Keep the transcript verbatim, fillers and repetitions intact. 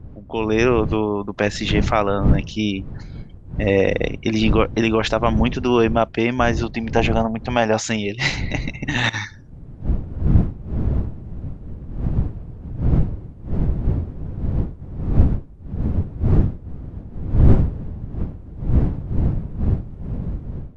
o goleiro do, do P S G falando, né, que é, ele, ele gostava muito do Mbappé, mas o time tá jogando muito melhor sem ele.